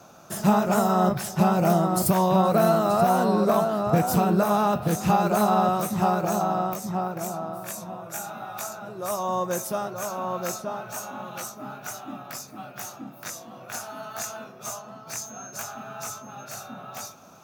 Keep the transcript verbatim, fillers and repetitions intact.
حرم حرم سار الله به طلب حرم حرم حرم الله به طلب